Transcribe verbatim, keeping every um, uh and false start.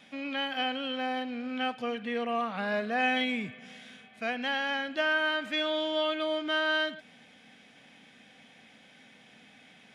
أن لن نقدر عليه فنادى في الظلمات